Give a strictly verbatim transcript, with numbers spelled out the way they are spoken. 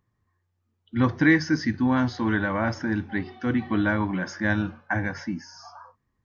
Los tres se sitúan sobre la base del prehistórico lago glacial Agassiz.